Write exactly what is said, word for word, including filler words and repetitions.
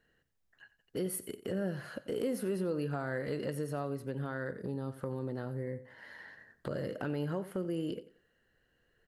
It's uh, it's it's really hard. It, as it's always been hard, you know, for women out here. But I mean, hopefully.